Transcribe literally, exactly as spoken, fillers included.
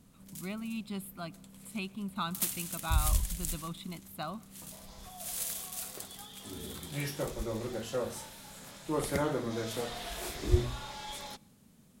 really just like taking time to think about the devotion itself. Ništa, pa dobro, dešava se. To se radimo dešava.